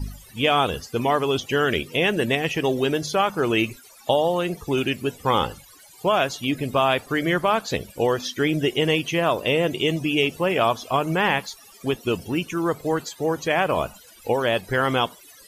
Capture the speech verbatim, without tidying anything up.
Giannis, The Marvelous Journey, and the National Women's Soccer League, all included with Prime. Plus, you can buy Premier Boxing or stream the N H L and N B A playoffs on Max with the Bleacher Report Sports add-on, or add Paramount